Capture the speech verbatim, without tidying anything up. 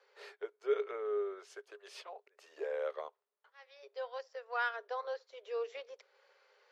de euh, cette émission d'hier. Ravi de recevoir dans nos studios Judith